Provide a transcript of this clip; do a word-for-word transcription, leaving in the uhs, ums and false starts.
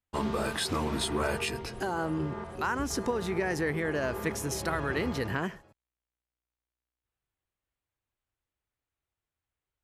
Comebacks known as Ratchet. Um, I don't suppose you guys are here to fix the starboard engine, huh?